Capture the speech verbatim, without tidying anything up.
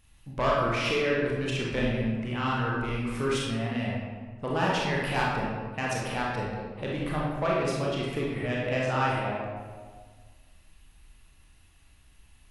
Barker shared with Mister Bennion the honor of being first man in. The Lachmere captain, as a captain, had become quite as much a figurehead as I had.